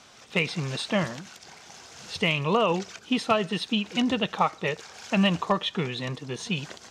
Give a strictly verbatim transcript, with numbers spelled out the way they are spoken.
facing the stern. Staying low, he slides his feet into the cockpit and then corkscrews into the seat.